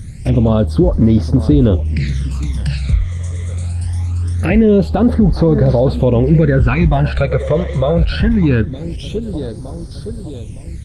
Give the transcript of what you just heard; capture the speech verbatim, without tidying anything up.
Einfach mal zur nächsten Szene. Eine Stuntflugzeug-Herausforderung über der Seilbahnstrecke von Mount Chiliad.